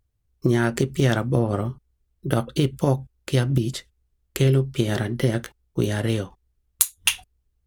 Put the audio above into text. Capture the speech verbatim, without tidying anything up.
nyar ki pyeraboro dok ipok ki abic kelo pyeradek wi aryo.